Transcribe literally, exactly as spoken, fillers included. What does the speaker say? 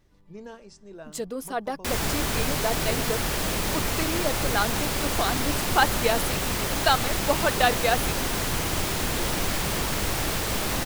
ਜਦੋਂ ਸਾਡਾ ਕੱਚੇ ਤੇਲ ਦਾ ਟੈਂਕਰ ਉੱਤਰੀ ਅਟਲਾਂਟਿਕ ਤੂਫਾਨ ਵਿੱਚ ਫਸ ਗਿਆ ਸੀ ਤਾਂ ਮੈਂ ਬਹੁਤ ਡਰ ਗਿਆ ਸੀ।